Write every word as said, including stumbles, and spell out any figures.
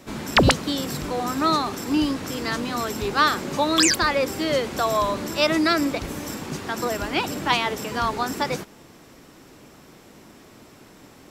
メキシコの人気な名字はゴンサレスとエルナンデス。例えばね、いっぱいあるけどゴンサレス